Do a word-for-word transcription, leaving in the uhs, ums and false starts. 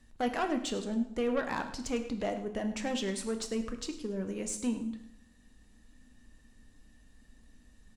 Like other children, they were apt to take to bed with them treasures which they particularly esteemed.